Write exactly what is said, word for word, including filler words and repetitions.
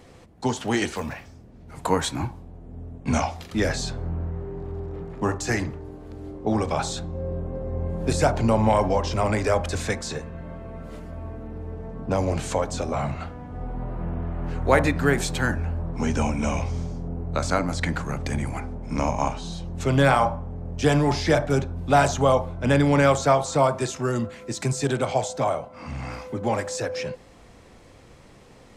Ghost waited for me. Of course, no? No. Yes. We're a team. All of us. This happened on my watch, and I'll need help to fix it. No one fights alone. Why did Graves turn? We don't know. Las Almas can corrupt anyone. Not us. For now, General Shepard, Laswell, and anyone else outside this room is considered a hostile. With one exception.